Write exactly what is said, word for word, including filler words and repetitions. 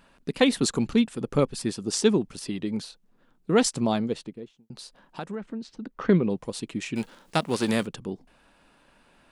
The case was complete for the purposes of the civil proceedings. The rest of my investigations had reference to the criminal prosecution that was inevitable.